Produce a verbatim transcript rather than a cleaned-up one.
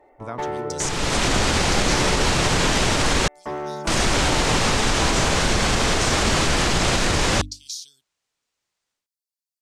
Without a word.